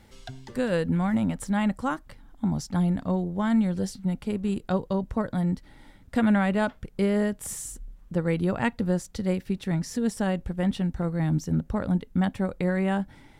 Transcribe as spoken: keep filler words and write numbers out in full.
Good morning. It's nine o'clock, almost nine oh one. You're listening to K B O O Portland. Coming right up, it's The Radio Activist, today featuring suicide prevention programs in the Portland metro area.